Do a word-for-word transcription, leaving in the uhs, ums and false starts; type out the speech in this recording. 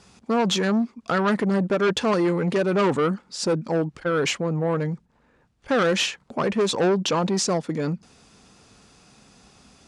"Well, Jim, I reckon I'd better tell you and get it over," said old Parrish one morning. Parrish, quite his old jaunty self again.